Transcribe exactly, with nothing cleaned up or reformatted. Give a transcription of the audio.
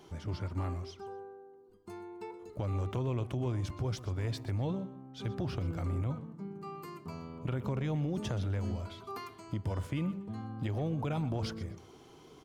de sus hermanos. Cuando todo lo tuvo dispuesto de este modo, se puso en camino. Recorrió muchas leguas y por fin llegó a un gran bosque.